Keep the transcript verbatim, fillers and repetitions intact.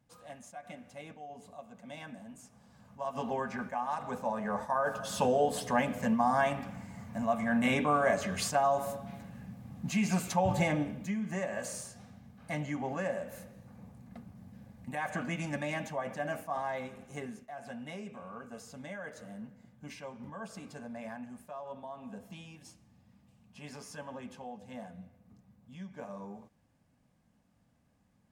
and second tables of the commandments. Love the Lord your God with all your heart, soul, strength, and mind, and love your neighbor as yourself. Jesus told him, do this, and you will live. And after leading the man to identify his as a neighbor, the Samaritan, who showed mercy to the man who fell among the thieves, Jesus similarly told him, you go